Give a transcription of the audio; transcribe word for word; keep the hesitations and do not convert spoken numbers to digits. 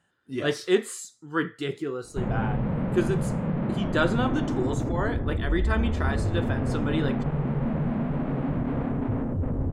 Yes. Like, it's ridiculously bad. Because it's... He doesn't have the tools for it. Like, every time he tries to defend somebody, like...